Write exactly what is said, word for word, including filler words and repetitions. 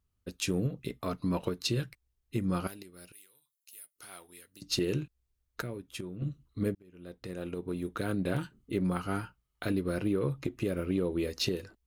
Achung' i ot moko cik i makali aryo ki apar wiye abicel ka ocung me bedo latelo lobo Uganda i mwaka alip aryo ki pyera aryo wiye acel.